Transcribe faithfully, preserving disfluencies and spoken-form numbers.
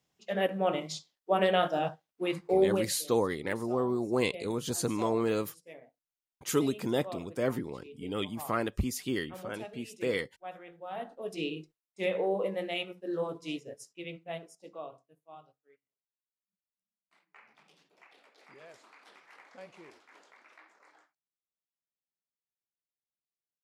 and admonish one another with all in every story and everywhere we went. It was just a moment of truly connecting with everyone. You know, you find a piece here, you find a piece there. Whether in word or deed, do it all in the name of the Lord Jesus, giving thanks to God the Father through him. Yes, thank you.